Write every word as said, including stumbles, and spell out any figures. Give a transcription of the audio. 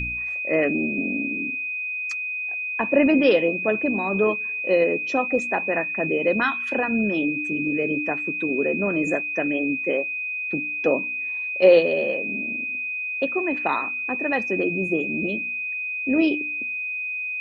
ehm, a prevedere in qualche modo eh, ciò che sta per accadere, ma frammenti di verità future, non esattamente tutto. E, e come fa? Attraverso dei disegni. Lui